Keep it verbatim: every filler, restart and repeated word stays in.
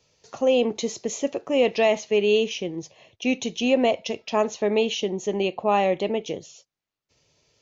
claimed to specifically address variations due to geometric transformations in the acquired images.